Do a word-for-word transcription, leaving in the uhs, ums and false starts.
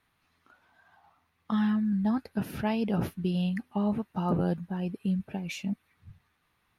I am not afraid of being overpowered by the impression.